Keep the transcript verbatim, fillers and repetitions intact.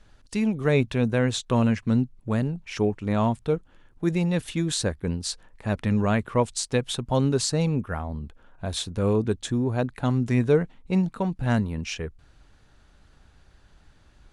Still greater their astonishment when, shortly after, within a few seconds, Captain Ryecroft steps upon the same ground, as though the two had come thither in companionship.